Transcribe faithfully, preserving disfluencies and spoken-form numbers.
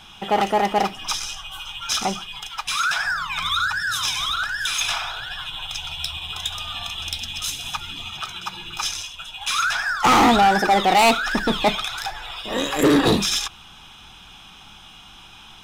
Corre, corre, corre. Ahí. Ah, no, no se puede correr.